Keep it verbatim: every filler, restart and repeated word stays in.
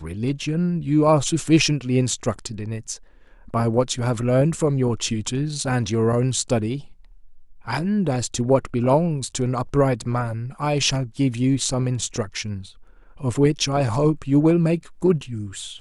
religion, you are sufficiently instructed in it, by what you have learned from your tutors and your own study. And as to what belongs to an upright man, I shall give you some instructions, of which I hope you will make good use.